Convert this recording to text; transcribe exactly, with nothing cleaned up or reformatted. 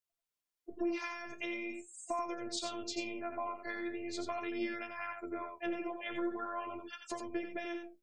We have a father and son team that bought a pair of these about a year and a half ago, and they go everywhere on them, from Big Ben